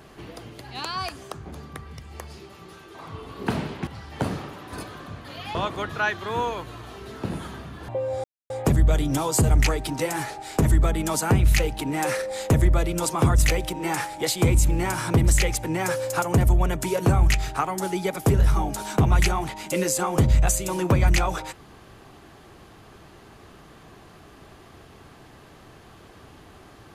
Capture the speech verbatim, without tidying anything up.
Oh, good try, bro. Everybody knows that I'm breaking down. Everybody knows I ain't faking now. Everybody knows my heart's vacant now. Yeah, she hates me now, I made mistakes, but now I don't ever wanna be alone. I don't really ever feel at home. On my own, in the zone, that's the only way I know.